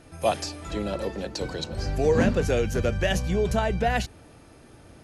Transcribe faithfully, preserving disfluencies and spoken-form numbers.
But do not open it till Christmas. Four episodes of the best Yuletide Bash.